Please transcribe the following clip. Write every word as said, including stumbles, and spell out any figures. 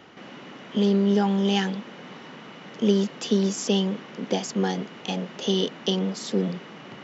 Lim Yong Liang, Lee Ti Seng Desmond and Tay Eng Soon